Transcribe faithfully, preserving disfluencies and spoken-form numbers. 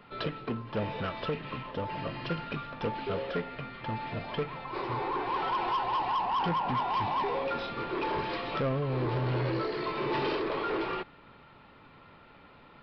Take a dump now, take a dump now, take a dump now, take a dump now, take a dump now, take a dump.